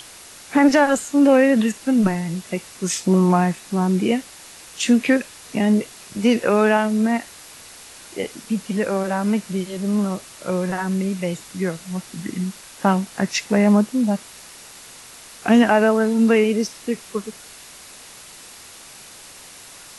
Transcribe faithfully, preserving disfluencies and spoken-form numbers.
Bence aslında öyle düşünme yani tek dışının var falan diye. Çünkü yani dil öğrenme, e, bir dili öğrenmek diğerinin ö- öğrenmeyi besliyor. Nasıl diyeyim? Tam açıklayamadım da. Hani aralarında ilişki kurup